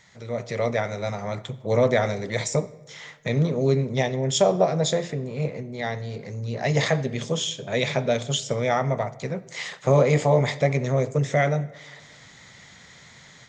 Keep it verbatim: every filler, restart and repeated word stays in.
دلوقتي راضي عن اللي انا عملته وراضي عن اللي بيحصل. فاهمني؟ وإن- يعني وان شاء الله انا شايف ان ايه، ان يعني ان اي حد بيخش، اي حد هيخش ثانويه عامه بعد كده، فهو ايه، فهو محتاج ان هو يكون فعلا